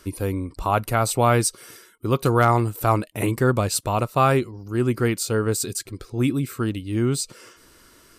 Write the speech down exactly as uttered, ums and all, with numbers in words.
anything podcast-wise. We looked around, found Anchor by Spotify. Really great service. It's completely free to use.